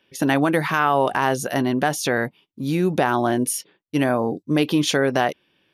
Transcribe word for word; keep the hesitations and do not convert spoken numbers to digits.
And I wonder how, as an investor, you balance, you know, making sure that